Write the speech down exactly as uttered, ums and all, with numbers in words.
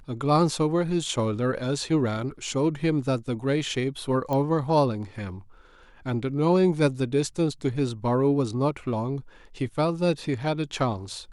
A glance over his shoulder as he ran showed him that the gray shapes were overhauling him, and knowing that the distance to his burrow was not long, he felt that he had a chance.